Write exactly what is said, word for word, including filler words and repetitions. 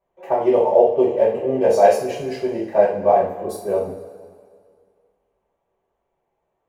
Kann jedoch auch durch Änderungen der seismischen Geschwindigkeiten beeinflusst werden.